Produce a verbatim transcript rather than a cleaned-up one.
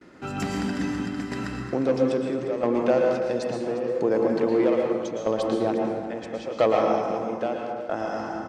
Un dels objectius de la unitat és també poder contribuir a la formació de l'estudiant. És per això que la unitat